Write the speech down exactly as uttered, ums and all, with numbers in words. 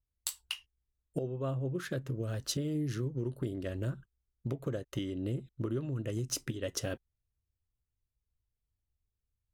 Obubaho bushatu bwa kyenju burukwingana bukuratiine buri omunda y'ekipiira kya